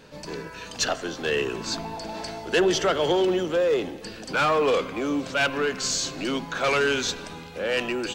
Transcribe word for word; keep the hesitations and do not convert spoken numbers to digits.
Tough as nails. But then we struck a whole new vein. Now look, new fabrics, new colors, and new